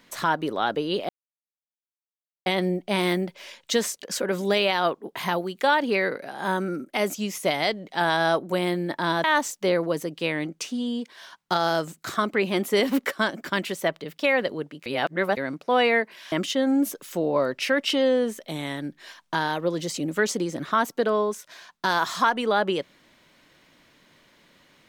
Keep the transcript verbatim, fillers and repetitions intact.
Hobby Lobby and and just sort of lay out how we got here. Um, as you said, uh, when uh, passed, there was a guarantee of comprehensive con- contraceptive care that would be yeah, their employer, exemptions for churches and uh, religious universities and hospitals. Uh, Hobby Lobby